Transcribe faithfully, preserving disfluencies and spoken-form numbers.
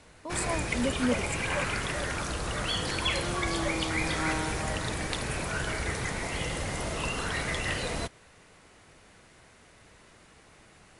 Also in the humidity.